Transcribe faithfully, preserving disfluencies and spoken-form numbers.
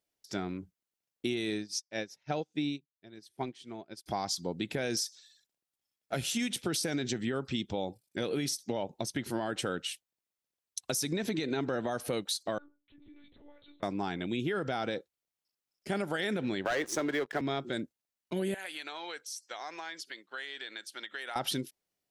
system is as healthy and as functional as possible, because a huge percentage of your people, at least, well, I'll speak from our church, a significant number of our folks are online, and we hear about it kind of randomly, right? Somebody will come up and, oh yeah, you know, it's the online's been great and it's been a great option